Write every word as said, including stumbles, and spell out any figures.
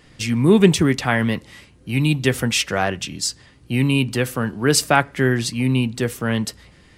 As you move into retirement, you need different strategies. You need different risk factors. You need different